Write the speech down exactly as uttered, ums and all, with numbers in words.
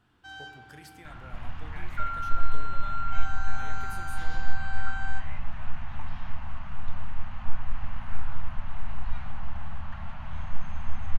popu Kristina bola na pódiu, Farkašová, Tornová a ja keď som s ňou